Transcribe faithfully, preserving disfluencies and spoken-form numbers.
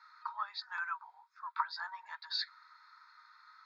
Cloy's notable for presenting a disc